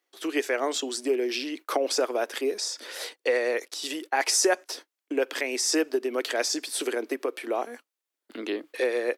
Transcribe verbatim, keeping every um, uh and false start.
surtout référence aux idéologies conservatrices, euh, qui acceptent le principe de démocratie puis de souveraineté populaire. Okay. Euh,